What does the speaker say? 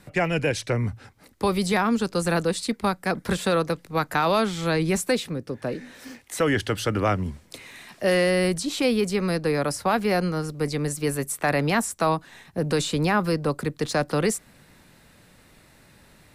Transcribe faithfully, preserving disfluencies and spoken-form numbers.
pianę deszczem. Powiedziałam, że to z radości płaka- przyroda płakała, że jesteśmy tutaj. Co jeszcze przed wami? Dzisiaj jedziemy do Jarosławia, no, będziemy zwiedzać Stare Miasto, do Sieniawy, do krypty Czartorysy.